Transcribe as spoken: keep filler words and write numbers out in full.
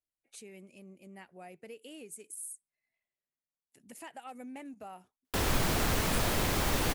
you in, in, in that way. But it is, it's the fact that I remember